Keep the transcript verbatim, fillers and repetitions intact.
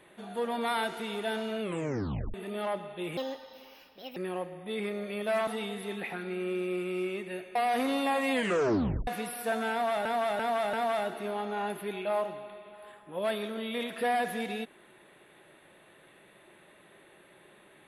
الظلمات إلى النور بإذن ربهم بإذن ربهم إلى عزيز الحميد الله الذي في السماوات وما في الأرض وويل للكافرين